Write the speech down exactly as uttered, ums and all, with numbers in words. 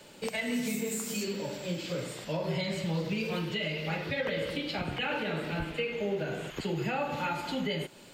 Any given skill of interest. All hands must be on deck by parents, teachers, guardians, and stakeholders to help our students